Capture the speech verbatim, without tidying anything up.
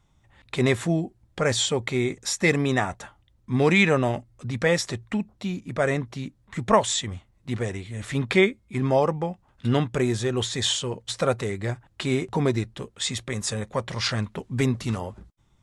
che ne fu pressoché sterminata. Morirono di peste tutti i parenti più prossimi di Pericle, finché il morbo non prese lo stesso stratega che, come detto, si spense nel quattrocentoventinove.